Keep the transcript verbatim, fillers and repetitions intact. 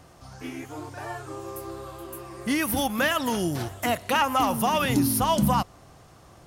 Ivo Melo. Ivo Melo é carnaval em Salvador.